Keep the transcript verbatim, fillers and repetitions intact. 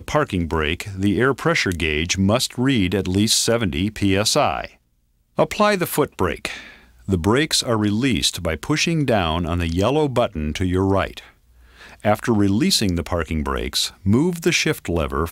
parking brake, the air pressure gauge must read at least seventy P S I. Apply the foot brake. The brakes are released by pushing down on the yellow button to your right. After releasing the parking brakes, move the shift lever